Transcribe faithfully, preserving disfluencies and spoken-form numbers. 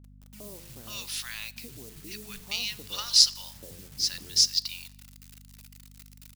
Oh, Frank, oh, Frank. It would be, it would impossible, be impossible, said Missus Dean.